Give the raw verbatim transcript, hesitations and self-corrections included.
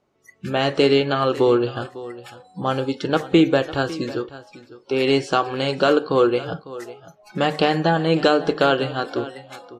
मैं तेरे नाल बोल रहा, मन विच नप्पी बैठा सी जो तेरे सामने गल खोल रहा। मैं कहंदा नहीं गलत कर रहा तू,